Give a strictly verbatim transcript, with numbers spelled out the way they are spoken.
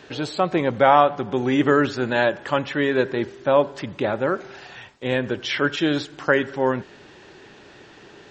There's just something about the believers in that country that they felt together, and the churches prayed for.